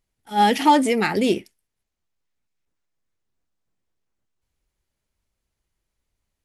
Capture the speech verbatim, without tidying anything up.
呃，超级玛丽。